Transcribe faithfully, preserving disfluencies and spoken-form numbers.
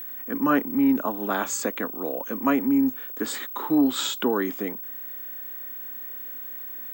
It might mean a last-second role. It might mean this cool story thing.